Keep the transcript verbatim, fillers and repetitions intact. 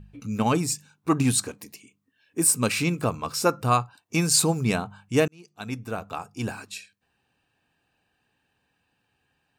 Noise produce करती थी। इस मशीन का मकसद था इंसोम्निया यानी अनिद्रा का इलाज।